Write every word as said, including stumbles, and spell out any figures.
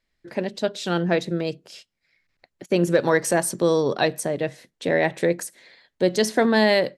kind of touching on how to make things a bit more accessible outside of geriatrics, but just from a